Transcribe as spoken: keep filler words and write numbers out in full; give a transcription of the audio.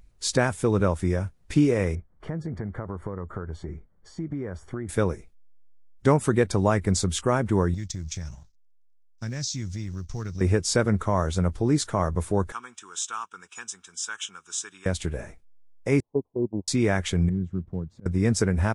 Staff Philadelphia, P A, Kensington cover photo courtesy, C B S three Philly. Don't forget to like and subscribe to our YouTube channel. An S U V reportedly hit seven cars and a police car before coming to a stop in the Kensington section of the city yesterday. A B C Action News report said the incident happened